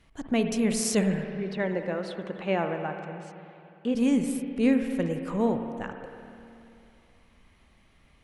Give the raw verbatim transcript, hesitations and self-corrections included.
But my dear sir, returned the ghost with a pale reluctance, it is fearfully cold up.